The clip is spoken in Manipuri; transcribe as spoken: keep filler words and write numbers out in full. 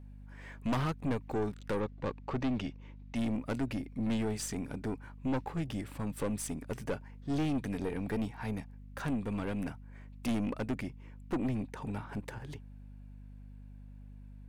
ꯃꯍꯥꯛꯅ ꯀꯣꯜ ꯇꯧꯔꯛꯄ ꯈꯨꯗꯤꯡꯒꯤ ꯇꯤꯝ ꯑꯗꯨꯒꯤ ꯃꯤꯑꯣꯏꯁꯤꯡ ꯑꯗꯨ ꯃꯈꯣꯏꯒꯤ ꯐꯝꯐꯝꯁꯤꯡ ꯑꯗꯨꯗ ꯂꯦꯡꯗꯅ ꯂꯩꯔꯝꯒꯅꯤ ꯍꯥꯏꯅ ꯈꯟꯕ ꯃꯔꯝꯅ ꯇꯤꯝ ꯑꯗꯨꯒꯤ ꯄꯨꯛꯅꯤꯡ ꯊꯧꯅꯥ ꯍꯟꯊꯍꯜꯂꯤ꯫